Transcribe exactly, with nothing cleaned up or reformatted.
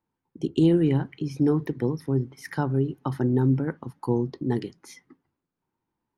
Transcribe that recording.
The area is notable for the discovery of a number of gold nuggets.